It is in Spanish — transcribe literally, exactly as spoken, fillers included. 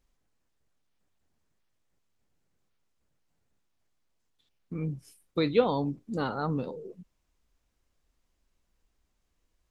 Mm, Pues yo, nada, me,